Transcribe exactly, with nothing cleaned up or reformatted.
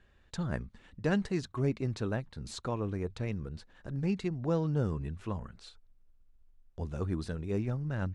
time, Dante's great intellect and scholarly attainments had made him well known in Florence. Although he was only a young man,